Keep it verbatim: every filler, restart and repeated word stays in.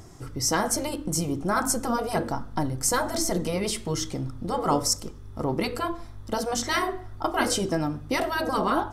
Писателей девятнадцатого века. Александр Сергеевич Пушкин. Дубровский. Рубрика «Размышляем о прочитанном». Первая глава